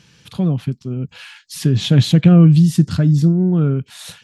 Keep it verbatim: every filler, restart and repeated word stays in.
of Thrones, en fait. C'est, ch- chacun vit ses trahisons. Euh,